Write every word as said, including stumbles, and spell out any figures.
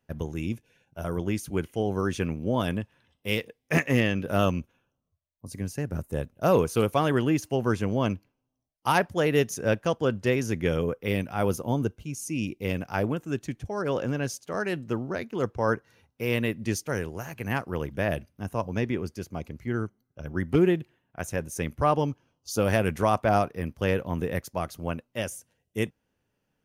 I believe, uh, released with full version one. And, and um, what's I going to say about that? Oh, so it finally released full version one. I played it a couple of days ago, and I was on the P C, and I went through the tutorial, and then I started the regular part, and it just started lagging out really bad. I thought, well, maybe it was just my computer. I rebooted. I had the same problem, so I had to drop out and play it on the Xbox One S. It